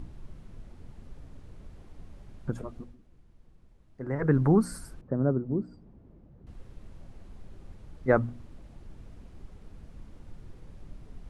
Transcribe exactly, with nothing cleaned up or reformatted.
مش عارف. اللي هي بالبوس، تعملها بالبوس. يلا.